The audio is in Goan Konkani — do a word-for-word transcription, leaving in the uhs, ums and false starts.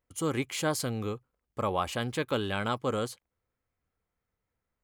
आमचो रिक्षा संघ प्रवाशांच्या कल्याणा परस